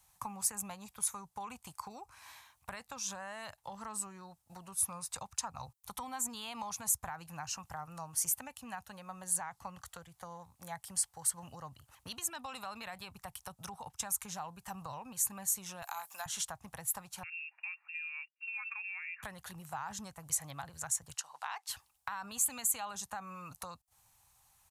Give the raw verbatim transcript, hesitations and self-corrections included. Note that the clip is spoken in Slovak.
musia zmeniť tú svoju politiku, pretože ohrozujú budúcnosť občanov. Toto u nás nie je možné spraviť v našom právnom systéme, kým na to nemáme zákon, ktorý to nejakým spôsobom urobí. My by sme boli veľmi radi, aby takýto druh občianskej žaloby tam bol. Myslíme si, že ak naši štátni predstaviteľi prenikli mi vážne, tak by sa nemali v zásade čoho báť. A myslíme si ale, že tam to